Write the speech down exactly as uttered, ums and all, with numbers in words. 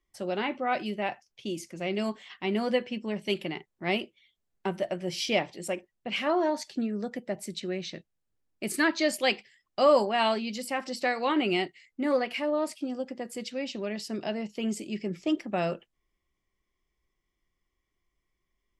So when I brought you that piece, because I know, I know that people are thinking it, right? Of the, of the shift. It's like, but how else can you look at that situation? It's not just like, oh, well, you just have to start wanting it. No, like, how else can you look at that situation? What are some other things that you can think about